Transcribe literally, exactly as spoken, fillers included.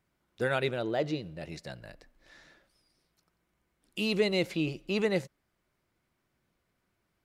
They're not even alleging that he's done that. Even if he, even if